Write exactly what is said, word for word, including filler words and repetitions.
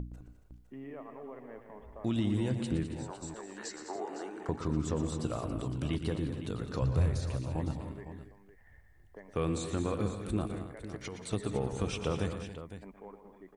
Olivia Knut stod i sin våning på Kungsholms strand och blickade ut över Karlbergskanalen. Fönstren var öppna, så att det var första veckan.